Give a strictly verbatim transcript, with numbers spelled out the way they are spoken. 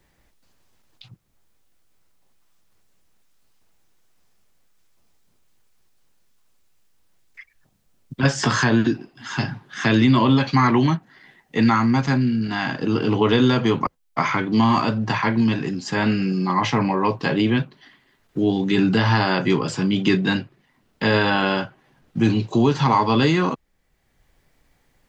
بس خل... خ... خليني اقول لك معلومة، ان عامة ال- الغوريلا بيبقى حجمها قد حجم الانسان عشر مرات تقريبا، وجلدها بيبقى سميك جدا. آه من قوتها العضلية